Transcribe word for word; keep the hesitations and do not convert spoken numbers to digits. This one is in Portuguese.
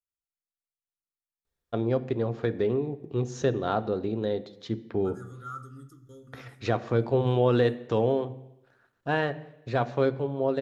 A minha opinião foi bem encenado ali, né? De Um tipo, advogado muito bom, bem já foi feito, com um né? moletom. É, já foi com um